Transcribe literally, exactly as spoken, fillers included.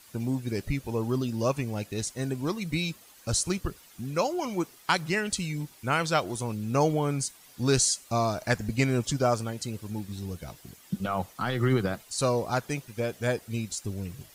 the movie that people are really loving like this, and to really be a sleeper. No one would, I guarantee you, Knives Out was on no one's list uh, at the beginning of two thousand nineteen for movies to look out for. No, I agree with that. So I think that that needs to win.